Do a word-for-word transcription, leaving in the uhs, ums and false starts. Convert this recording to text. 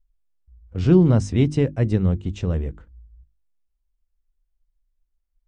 Жил на свете одинокий человек.